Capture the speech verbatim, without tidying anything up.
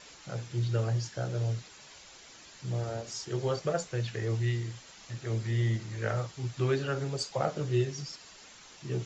A fim de dar uma arriscada, não. Mas eu gosto bastante, velho. Eu vi, eu vi já, o dois eu já vi umas quatro vezes. E eu